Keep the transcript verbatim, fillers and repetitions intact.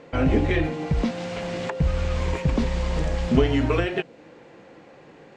And you can, when you blend it,